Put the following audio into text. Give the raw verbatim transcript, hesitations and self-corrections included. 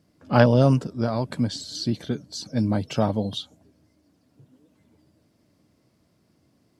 I learned the alchemist's secrets in my travels.